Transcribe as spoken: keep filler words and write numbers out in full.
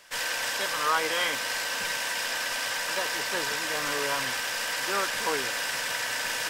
Getting the right aim. I bet this isn't going to um, do it for you.